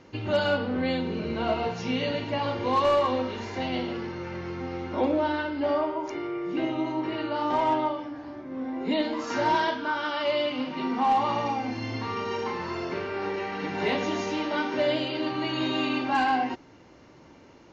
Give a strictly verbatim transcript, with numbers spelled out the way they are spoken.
in the chilly California sand. Oh, I know you belong inside my aching heart. Can't you see my faded Levi's?